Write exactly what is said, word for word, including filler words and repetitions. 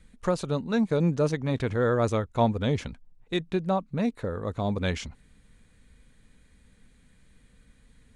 President Lincoln designated her as a combination. It did not make her a combination.